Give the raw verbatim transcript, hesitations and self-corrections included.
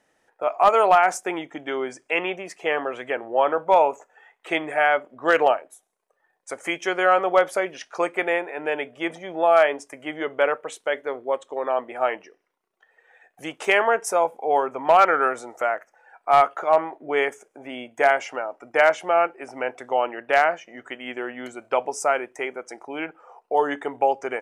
The other last thing you could do is any of these cameras, again, one or both, can have grid lines. It's a feature there on the website. Just click it in, and then it gives you lines to give you a better perspective of what's going on behind you. The camera itself, or the monitors, in fact, uh, come with the dash mount. The dash mount is meant to go on your dash. You could either use a double-sided tape that's included, or you can bolt it in.